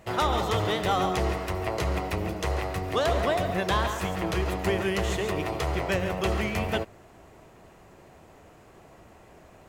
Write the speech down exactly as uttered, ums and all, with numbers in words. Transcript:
cause of it all. Well, when I see your lips pretty shake, you better believe it.